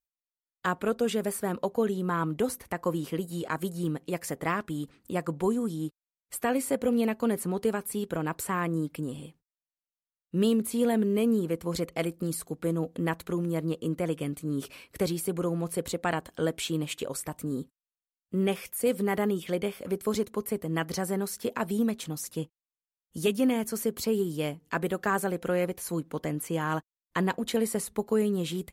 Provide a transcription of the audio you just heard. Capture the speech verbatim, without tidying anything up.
A protože ve svém okolí mám dost takových lidí a vidím, jak se trápí, jak bojují, staly se pro mě nakonec motivací pro napsání knihy. Mým cílem není vytvořit elitní skupinu nadprůměrně inteligentních, kteří si budou moci připadat lepší než ti ostatní. Nechci v nadaných lidech vytvořit pocit nadřazenosti a výjimečnosti. Jediné, co si přeji, je, aby dokázali projevit svůj potenciál a naučili se spokojeně žít